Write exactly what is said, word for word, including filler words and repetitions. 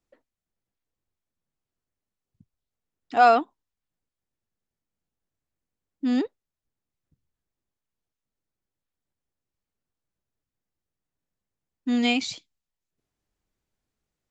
اه. هم. ماشي.